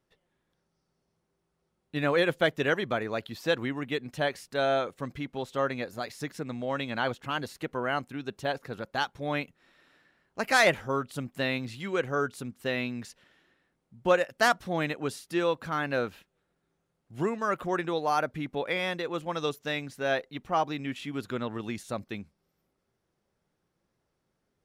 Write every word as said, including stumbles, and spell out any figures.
You know, it affected everybody. Like you said, we were getting texts uh, from people starting at like six in the morning, and I was trying to skip around through the text because at that point, like I had heard some things, you had heard some things, but at that point it was still kind of rumor according to a lot of people, and it was one of those things that you probably knew she was going to release something